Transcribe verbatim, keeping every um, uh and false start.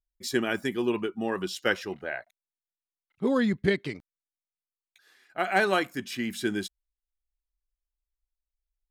makes him, I think, a little bit more of a special back. Who are you picking? I, I like the Chiefs in this.